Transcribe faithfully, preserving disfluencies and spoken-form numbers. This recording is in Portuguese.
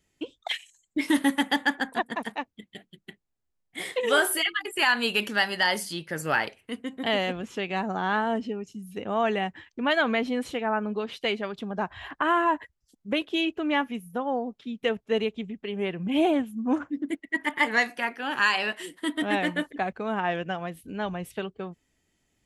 Você vai ser a amiga que vai me dar as dicas, uai. É, vou chegar lá, já vou te dizer, olha, mas não, imagina se chegar lá, não gostei, já vou te mandar. Ah, bem que tu me avisou que eu teria que vir primeiro mesmo. Vai ficar com raiva. É, vou ficar com raiva. Não, mas não, mas pelo que eu